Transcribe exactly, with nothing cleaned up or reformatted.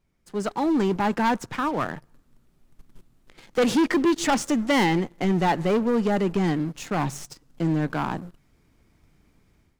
was only by God's power, that he could be trusted then, and that they will yet again trust in their God.